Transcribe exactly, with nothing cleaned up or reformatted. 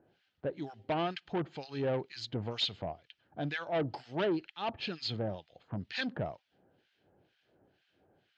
that your bond portfolio is diversified. And there are great options available from PIMCO.